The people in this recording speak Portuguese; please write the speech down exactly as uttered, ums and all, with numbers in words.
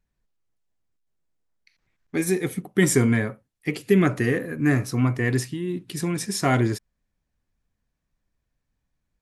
Mas eu fico pensando, né? É que tem matéria, né? São matérias que, que são necessárias.